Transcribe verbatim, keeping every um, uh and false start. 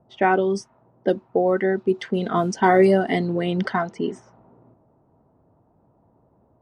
straddles the border between Ontario and Wayne counties.